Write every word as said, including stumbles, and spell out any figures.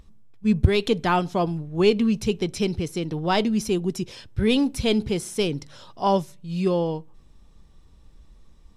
we break it down from where do we take the ten percent? Why do we say, Guti, bring ten percent of your